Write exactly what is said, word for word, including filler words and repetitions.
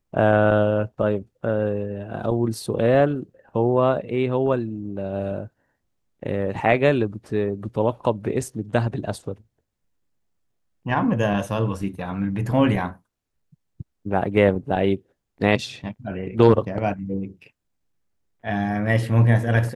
آه طيب، آه أول سؤال هو إيه هو ال- آه، الحاجة اللي بت- بتلقب باسم الذهب الأسود؟ يا عم ده سؤال بسيط يا عم، البترول يا عم. لا، جامد لعيب. ماشي. عيب عليك، دورك. عيب عليك. آه ماشي، ممكن أسألك